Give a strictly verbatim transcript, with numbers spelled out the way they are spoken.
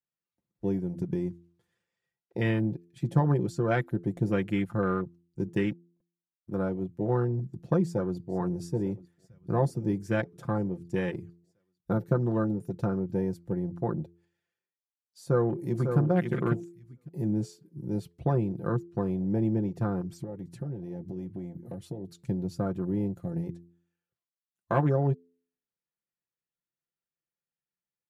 believe them to be. And she told me it was so accurate because I gave her the date that I was born, the place I was born, the city, and also the exact time of day. And I've come to learn that the time of day is pretty important. So if we so come back to Earth come, in this this plane, Earth plane, many, many times throughout eternity, I believe we our souls can decide to reincarnate. Are we only